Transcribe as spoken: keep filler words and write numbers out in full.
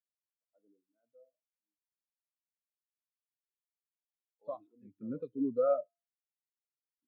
حاجه للمعده. صح، اللي انت بتقوله ده